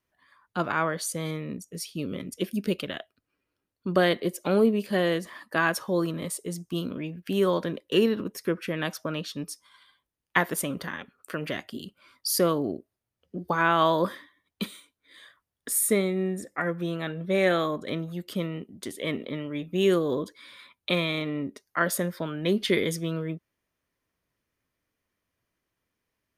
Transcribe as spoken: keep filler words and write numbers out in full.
of our sins as humans if you pick it up. But it's only because God's holiness is being revealed and aided with scripture and explanations at the same time from Jackie. So while sins are being unveiled and you can just and, and revealed and our sinful nature is being revealed,